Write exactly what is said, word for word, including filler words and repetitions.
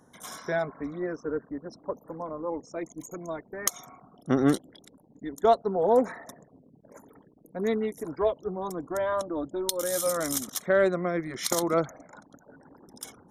found for years that if you just put them on a little safety pin like that, mm-mm. you've got them all, and then you can drop them on the ground or do whatever and carry them over your shoulder